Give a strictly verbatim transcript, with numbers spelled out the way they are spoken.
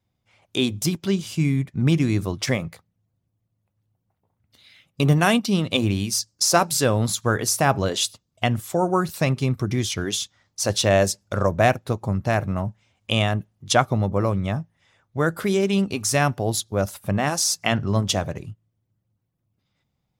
a deeply hued medieval drink. In the nineteen eighties, subzones were established, and forward-thinking producers such as Roberto Conterno and Giacomo Bologna were creating examples with finesse and longevity.